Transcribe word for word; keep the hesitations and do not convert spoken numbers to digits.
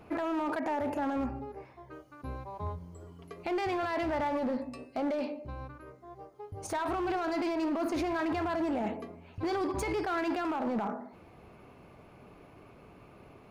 നോക്കട്ടെ ആരൊക്കെയാണെന്ന്. എന്റെ നിങ്ങൾ ആരും വരാഞ്ഞത്? എന്റെ സ്റ്റാഫ് റൂമിൽ വന്നിട്ട് ഞാൻ ഇമ്പോസിഷൻ കാണിക്കാൻ പറഞ്ഞില്ലേ? ഇതിന് ഉച്ചക്ക് കാണിക്കാൻ പറഞ്ഞതാ.